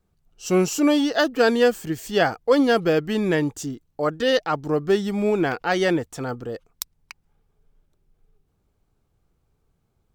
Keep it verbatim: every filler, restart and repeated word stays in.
Sonsono yi adwane afiri fie a onya baabi nnanti ɔde aborɔbɛ yi mu na ayɛ ne tenaberɛ.